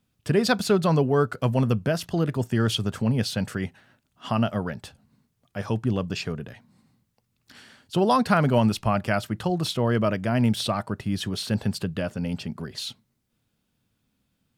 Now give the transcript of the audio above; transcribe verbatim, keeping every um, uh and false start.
Today's episode's on the work of one of the best political theorists of the twentieth century, Hannah Arendt. I hope you love the show today. So a long time ago on this podcast, we told a story about a guy named Socrates who was sentenced to death in ancient Greece.